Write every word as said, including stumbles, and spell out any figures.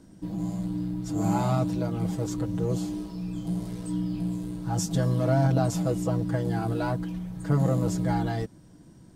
ስብሐት ለመንፈስ ቅዱስ አስጀምረህ ላስፈጸምከኝ አምላክ ክብር ምስጋና